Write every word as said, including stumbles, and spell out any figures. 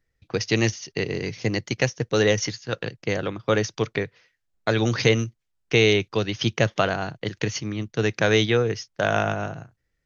cuestiones eh, genéticas, te podría decir so- eh, que a lo mejor es porque algún gen que codifica para el crecimiento de cabello está